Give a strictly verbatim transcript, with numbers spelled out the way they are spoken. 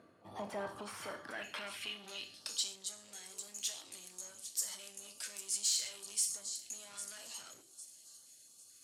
I got me fucked like coffee, wait, change your mind and drop me love to hate me crazy, shady, spin me on like hell.